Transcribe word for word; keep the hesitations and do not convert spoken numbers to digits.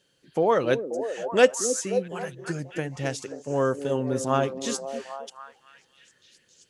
Four. Let, let's see what a good Fantastic Four film is like. Just